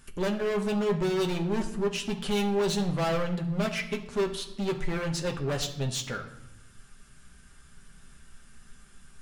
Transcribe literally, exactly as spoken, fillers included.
splendor of the nobility with which the king was environed much eclipsed the appearance at Westminster.